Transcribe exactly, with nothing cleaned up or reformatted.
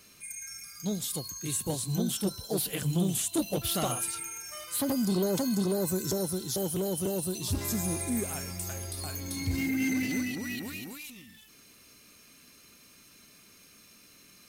Non-stop is pas non-stop als er non-stop op staat. Zonder loven, zonder loven, zonder loven, loven, loven, zoekt ze voor u uit. uit, uit.